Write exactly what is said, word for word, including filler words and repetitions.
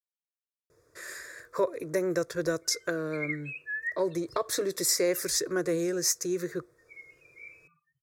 Goh, ik denk dat we dat, uh, al die absolute cijfers met een hele stevige